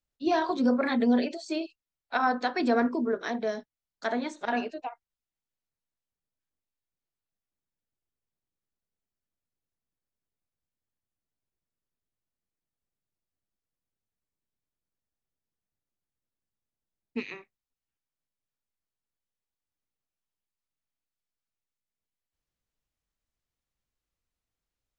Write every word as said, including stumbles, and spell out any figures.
Iya, aku juga pernah dengar itu sih. Eh, tapi zamanku belum ada. Katanya sekarang itu tak. Mm-mm.